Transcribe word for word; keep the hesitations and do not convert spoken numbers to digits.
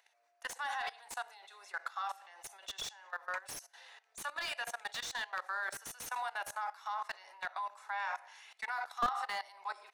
This might have even something to do with your confidence, Magician in reverse. Somebody that's a magician in reverse, this is someone that's not confident in their own craft. You're not confident in what you've